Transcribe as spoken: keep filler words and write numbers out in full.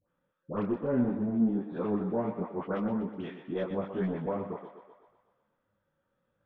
Радикально изменились роль банков в экономике и отношение банков